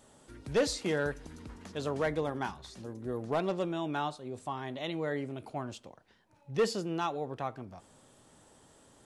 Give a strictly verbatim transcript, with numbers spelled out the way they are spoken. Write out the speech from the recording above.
This here is a regular mouse, the, your run-of-the-mill mouse that you'll find anywhere, even a corner store. This is not what we're talking about.